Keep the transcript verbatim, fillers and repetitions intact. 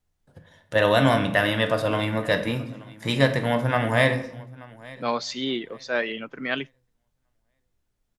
Pero bueno, a mí también me pasó lo mismo que a ti. Fíjate cómo son las mujeres. No, sí, o sea, y no termina la